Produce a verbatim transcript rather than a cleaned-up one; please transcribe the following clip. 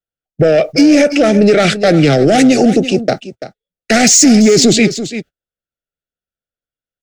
bahwa Ia telah menyerahkan nyawanya untuk kita. Kasih Yesus itu